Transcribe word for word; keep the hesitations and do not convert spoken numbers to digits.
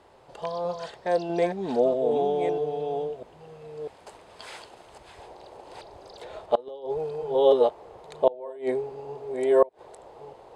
Hello, hola, how are you? You're